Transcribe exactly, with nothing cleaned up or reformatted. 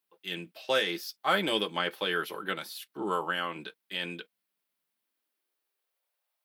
in place, I know that my players are going to screw around and